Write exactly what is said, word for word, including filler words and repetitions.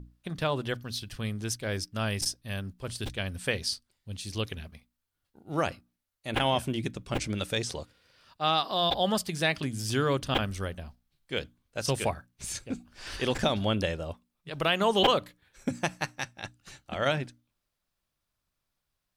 I can tell the difference between this guy's nice and punch this guy in the face when she's looking at me. Right. And how often do you get the punch him in the face look? Uh, uh, almost exactly zero times right now. Good. That's so good. far. Yeah. It'll come one day, though. Yeah, but I know the look. All right.